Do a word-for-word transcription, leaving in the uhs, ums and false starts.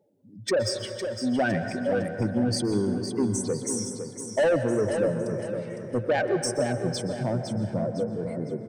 Just, just rank of producer instincts, overlooked, but that would stop us from talking about what we're here to